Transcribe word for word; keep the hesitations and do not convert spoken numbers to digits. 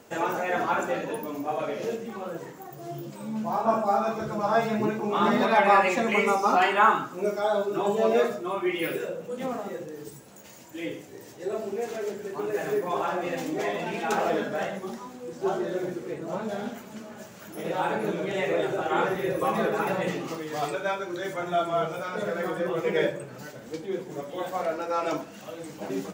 பாபா பாதத்துக்கு வராங்க உங்களுக்கு முன்னாடி ஆப்ஷன் பண்ணாமா சாய்ராம் உங்க no photos no videos please எல்லாம் முன்னேறாங்க இப்போ ஆரம்பிங்க நீங்க ஆரம்பிங்க இது ஆரம்பிங்க நீங்க ஆரம்பிங்க பாபா அன்னதானம் உதவி பண்ணலாமா அன்னதானம் செலவு பண்ணுங்க வெற்றி வெற்றி போர் ஃபார் அன்னதானம்